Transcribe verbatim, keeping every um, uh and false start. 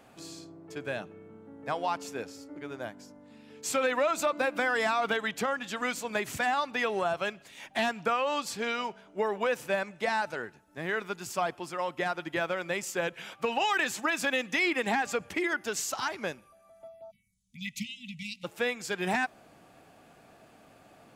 to them. Now watch this. Look at the next. So they rose up that very hour. They returned to Jerusalem. They found the eleven and those who were with them gathered. Now here are the disciples. They're all gathered together, and they said, the Lord is risen indeed and has appeared to Simon. And they told about the things that had happened.